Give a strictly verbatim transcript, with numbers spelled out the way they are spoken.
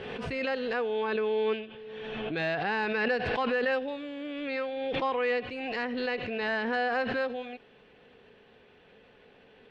أرسل الأولون ما آمنت قبلهم من قرية أهلكناها أفهم